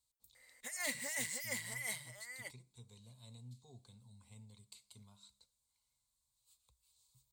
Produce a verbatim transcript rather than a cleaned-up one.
Hat die Grippewelle einen Bogen um Henrik gemacht.